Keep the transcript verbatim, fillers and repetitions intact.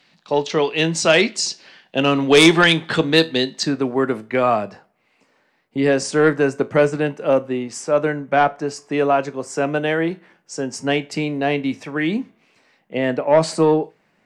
cultural insights, and unwavering commitment to the Word of God. He has served as the president of the Southern Baptist Theological Seminary since nineteen ninety-three, and also